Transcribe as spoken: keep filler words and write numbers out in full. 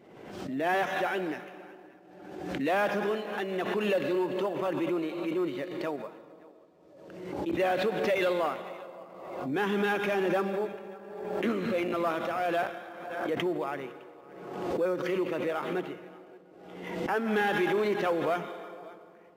لا يخدعنك، لا تظن أن كل الذنوب تغفر بدون بدون توبة. إذا تبت إلى الله مهما كان ذنبك فإن الله تعالى يتوب عليك ويدخلك في رحمته. أما بدون توبة